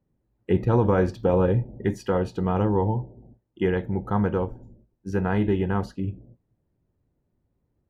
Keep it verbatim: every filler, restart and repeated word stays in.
A televised ballet, it stars Tamara Rojo, Irek Mukhamedov, Zenaida Yanowski.